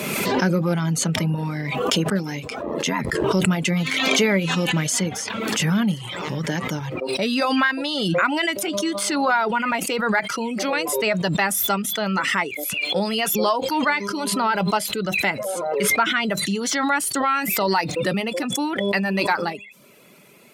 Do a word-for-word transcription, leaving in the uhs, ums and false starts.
I'll vote on something more caper-like. Jack, hold my drink. Jerry, hold my cigs. Johnny, hold that thought. Hey, yo, mami, I'm gonna take you to uh, one of my favorite raccoon joints. They have the best dumpster in the Heights. Only us local raccoons know how to bust through the fence. It's behind a fusion restaurant, so like Dominican food, and then they got like